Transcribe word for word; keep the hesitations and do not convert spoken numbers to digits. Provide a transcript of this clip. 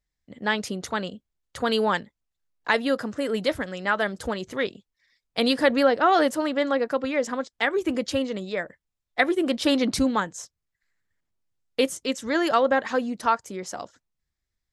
nineteen, twenty, twenty-one. I view it completely differently now that I'm twenty-three. And you could be like, oh, it's only been like a couple years. How much? Everything could change in a year. Everything could change in two months. It's it's really all about how you talk to yourself.